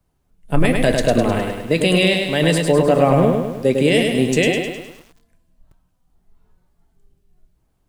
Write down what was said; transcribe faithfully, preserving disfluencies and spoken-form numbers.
हमें टच करना है। देखेंगे मैंने स्क्रॉल कर रहा हूं, देखिए नीचे